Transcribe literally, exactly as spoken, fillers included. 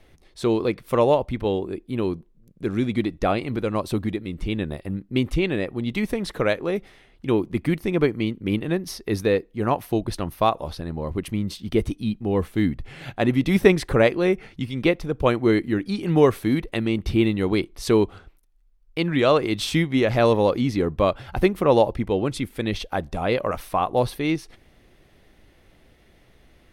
So like for a lot of people, you know, they're really good at dieting, but they're not so good at maintaining it. And maintaining it, when you do things correctly, you know, the good thing about main- maintenance is that you're not focused on fat loss anymore, which means you get to eat more food. And if you do things correctly, you can get to the point where you're eating more food and maintaining your weight. So in reality, it should be a hell of a lot easier. But I think for a lot of people, once you finish a diet or a fat loss phase,